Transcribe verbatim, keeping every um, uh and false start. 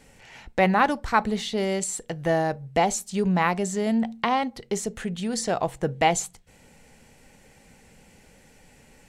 Bernardo publishes the Best You magazine and is a producer of the Best